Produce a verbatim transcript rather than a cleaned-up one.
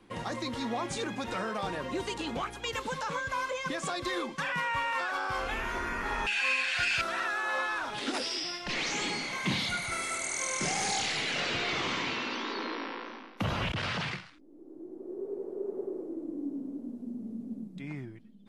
I think he wants you to put the hurt on him. You think he wants me to put the hurt on him? Yes, I do. Ah! Dude.